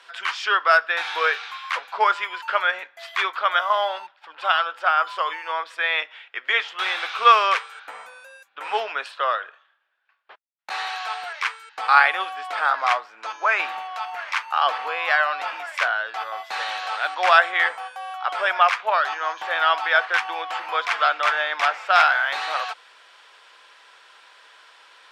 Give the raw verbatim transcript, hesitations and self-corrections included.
Too sure about that, but of course he was coming, still coming home from time to time. So you know what I'm saying. Eventually in the club, the movement started. Alright, it was this time I was in the way. I was way out on the east side. You know what I'm saying. When I go out here, I play my part. You know what I'm saying. I don't be out there doing too much because I know that ain't my side. I ain't trying to.